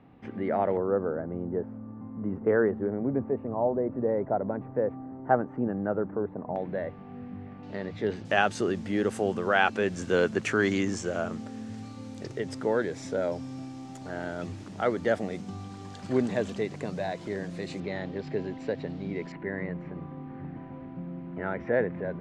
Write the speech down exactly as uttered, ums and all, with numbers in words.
the Ottawa River. I mean, just these areas. I mean, we've been fishing all day today, caught a bunch of fish, haven't seen another person all day. And it's just absolutely beautiful, the rapids, the, the trees, um, it, it's gorgeous. So um, I would definitely, wouldn't hesitate to come back here and fish again, just because it's such a neat experience. And you know, like I said, it's a